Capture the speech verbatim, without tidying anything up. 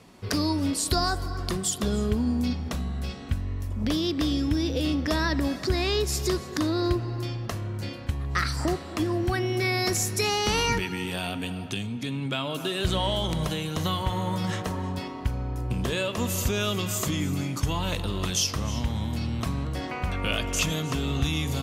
Going soft and slow, baby, we ain't got no place to go. I hope you understand. Baby, I've been thinking about this all day long. Never felt a feeling quite less strong. I can't believe